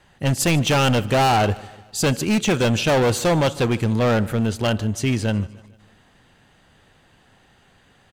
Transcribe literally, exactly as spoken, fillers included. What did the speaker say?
and Saint John of God, since each of them show us so much that we can learn from this Lenten season.